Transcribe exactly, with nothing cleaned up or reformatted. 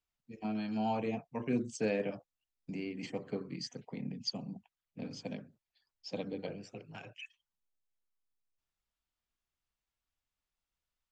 di una memoria proprio zero di, di ciò che ho visto, quindi insomma eh, sarebbe, sarebbe bello tornarci.